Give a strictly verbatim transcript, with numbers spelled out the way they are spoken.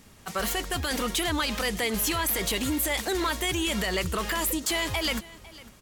Perfectă pentru cele mai pretențioase cerințe în materie de electrocasnice, elect-